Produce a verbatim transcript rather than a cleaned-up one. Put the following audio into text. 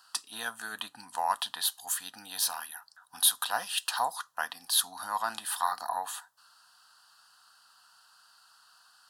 ehrwürdigen Worte des Propheten Jesaja. Und zugleich taucht bei den Zuhörern die Frage auf: